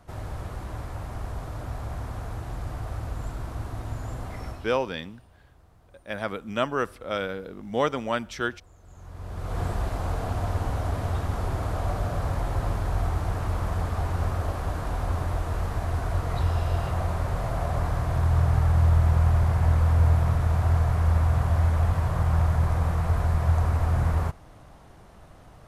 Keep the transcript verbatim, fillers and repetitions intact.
building and have a number of, uh, more than one church.